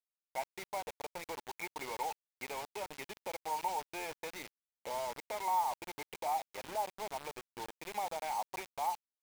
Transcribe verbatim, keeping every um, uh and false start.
கண்டிப்பா இந்த பிரச்சனைக்கு ஒரு முற்றுப்புள்ளி வரும். இதை வந்து அந்த எதிர் தரப்பவனும் வந்து சரி விட்டுறலாம் அப்படின்னு விட்டுட்டா எல்லாருக்குமே நல்லது. ஒரு சினிமா தானே அப்படின்னா